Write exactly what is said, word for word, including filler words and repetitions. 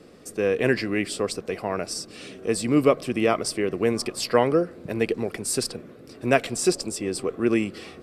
It's the energy resource that they harness. As you move up through the atmosphere, the winds get stronger and they get more consistent. And that consistency is what really